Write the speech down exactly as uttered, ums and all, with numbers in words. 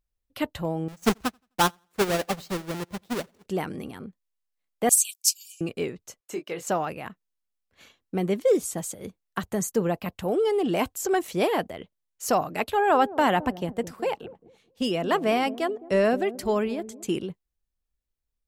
kartong som pappa får av tjejen med paketutlämningen. Den ser tung ut, tycker Saga. Men det visar sig att den stora kartongen är lätt som en fjäder. Saga klarar av att bära paketet själv, hela vägen över torget till